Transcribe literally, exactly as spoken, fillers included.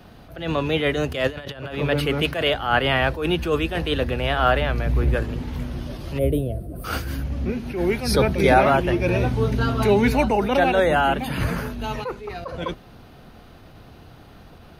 अपने mummy daddy को कह देना चाहना भी मैं छेती घरे आ रहा है, कोई नहीं चौबी घंटे लगने हैं, आ रहा मैं, कोई गल नहीं, नेड़े ही है। सो क्या बात है, चौबीस सौ डॉलर। चलो यार